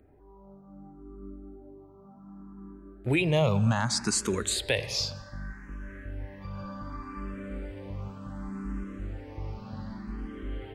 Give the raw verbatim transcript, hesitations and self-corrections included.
We know mass distorts space.